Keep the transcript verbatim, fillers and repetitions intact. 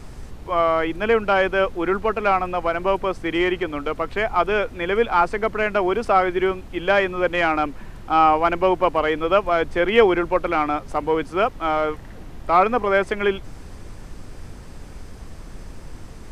ഇന്നലെ ഉണ്ടായത് ഉരുൾപൊട്ടലാണെന്ന് വനംവകുപ്പ് സ്ഥിരീകരിക്കുന്നുണ്ട്. പക്ഷേ അത് നിലവിൽ ആശങ്കപ്പെടേണ്ട ഒരു സാഹചര്യവും ഇല്ല എന്ന് തന്നെയാണ് വനംവകുപ്പ് പറയുന്നത്. ചെറിയ ഉരുൾപൊട്ടലാണ് സംഭവിച്ചത്. താഴ്ന്ന പ്രദേശങ്ങളിൽ